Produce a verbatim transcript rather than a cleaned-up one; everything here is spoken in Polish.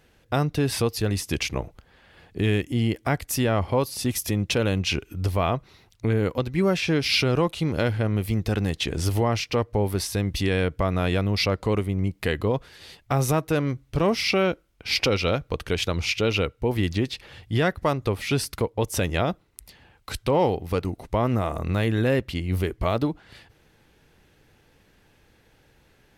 antysocjalistyczną. I akcja Hot szesnaście Challenge dwa odbiła się szerokim echem w internecie, zwłaszcza po występie pana Janusza Korwin-Mikkego, a zatem proszę szczerze, podkreślam szczerze, powiedzieć, jak pan to wszystko ocenia, kto według pana najlepiej wypadł,